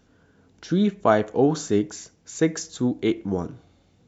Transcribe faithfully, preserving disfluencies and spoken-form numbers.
three five O six six two eight one